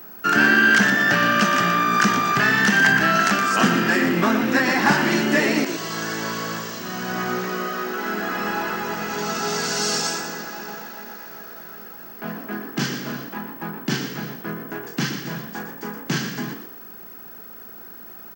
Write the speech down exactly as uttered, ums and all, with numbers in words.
Sunday, Monday, happy day.